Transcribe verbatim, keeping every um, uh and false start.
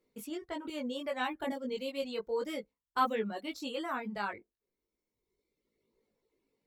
கடைசியில் தன்னுடைய நீண்ட நாள் கனவு நிறைவேறிய போது அவள் மகிழ்ச்சியில் ஆழ்ந்தாள்.